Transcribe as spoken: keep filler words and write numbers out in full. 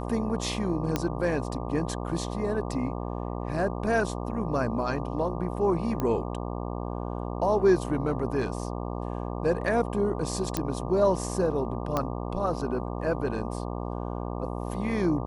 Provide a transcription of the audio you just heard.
everything which Hume has advanced against Christianity had passed through my mind long before he wrote. Always remember this, that after a system is well settled upon positive evidence, a few